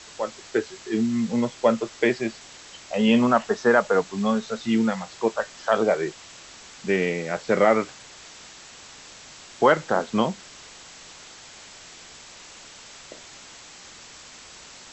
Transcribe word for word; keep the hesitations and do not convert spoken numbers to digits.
cuantos peces, un, unos cuantos peces ahí en una pecera, pero pues no es así una mascota que salga de, de a cerrar puertas, ¿no?